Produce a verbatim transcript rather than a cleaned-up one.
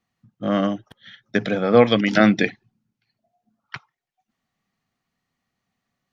Uh, depredador dominante.